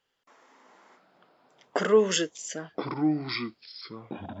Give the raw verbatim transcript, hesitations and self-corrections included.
кружится кружится